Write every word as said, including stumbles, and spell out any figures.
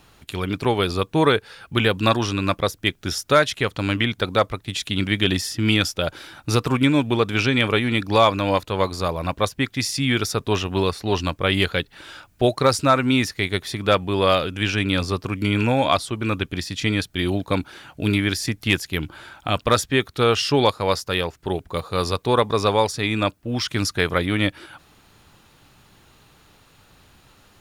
Километровые заторы были обнаружены на проспекте Стачки. Автомобили тогда практически не двигались с места. Затруднено было движение в районе главного автовокзала. На проспекте Сиверса тоже было сложно проехать. По Красноармейской, как всегда, было движение затруднено, особенно до пересечения с переулком Университетским. Проспект Шолохова стоял в пробках. Затор образовался и на Пушкинской в районе